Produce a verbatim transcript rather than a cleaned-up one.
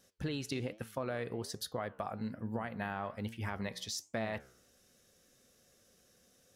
please do hit the follow or subscribe button right now. And if you have an extra spare